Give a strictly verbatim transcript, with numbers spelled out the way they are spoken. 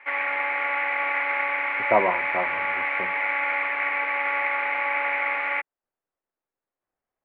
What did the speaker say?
طبعًا، طبعًا، مفهوم.